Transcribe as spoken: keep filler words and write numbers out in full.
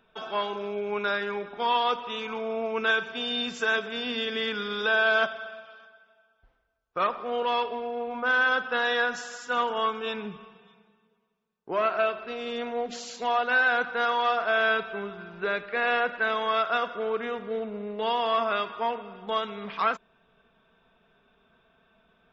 آخرون يقاتلون في سبيل الله فاقرؤوا ما تيسر منه وأقيموا الصلاة وآتوا الزكاة وأقرضوا الله قرضا حسنا